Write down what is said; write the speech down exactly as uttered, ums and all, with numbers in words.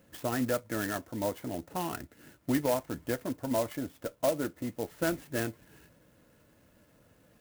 signed up during our promotional time. We've offered different promotions to other people since then.